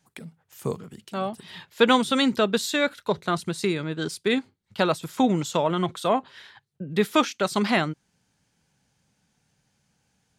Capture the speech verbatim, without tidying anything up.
före vikingatiden. Ja. För de som inte har besökt Gotlands museum i Visby, kallas för fornsalen också, det första som händer